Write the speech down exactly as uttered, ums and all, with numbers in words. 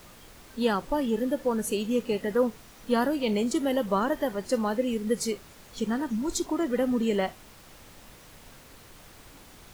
என் அப்பா இறந்து போன செய்தியை கேட்டதும் யாரோ என் நெஞ்சு மேல பாரத்தை வச்ச மாதிரி இருந்துச்சு. என்னால மூச்சு கூட விட முடியல.